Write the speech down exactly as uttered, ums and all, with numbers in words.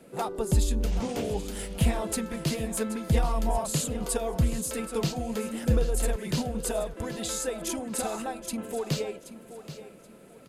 Opposition to rule, counting begins, and Myanmar soon to reinstate the ruling military junta. British say junta, nineteen forty-eight.